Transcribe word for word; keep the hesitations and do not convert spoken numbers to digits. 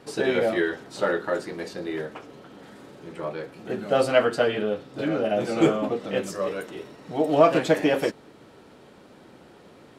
So if go. your starter cards get mixed into your, your draw deck. It doesn't ever tell you to do that, so put them it's, in the draw deck. It, we'll, we'll have to check the F A Q.